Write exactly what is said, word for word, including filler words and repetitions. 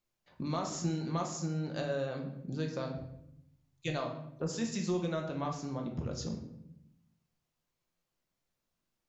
Massen, Massen, äh, wie soll ich sagen? Genau, das ist die sogenannte Massenmanipulation.